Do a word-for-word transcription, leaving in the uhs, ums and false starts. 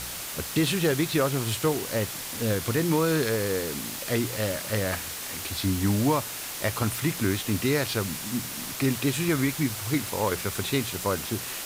Og det synes jeg er vigtigt også at forstå, at øh, på den måde øh, er, er, er kan sige, jura af konfliktløsning, det er altså, det, det synes jeg virkelig helt for år efter fortjeneste for altid.